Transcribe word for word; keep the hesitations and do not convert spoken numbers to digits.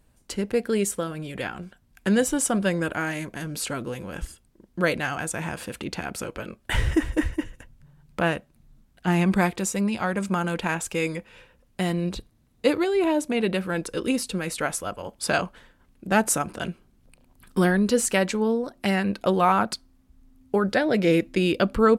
typically slowing you down. And this is something that I am struggling with right now as I have fifty tabs open. But I am practicing the art of monotasking, and it really has made a difference, at least to my stress level. So that's something. Learn to schedule and allot or delegate the appro-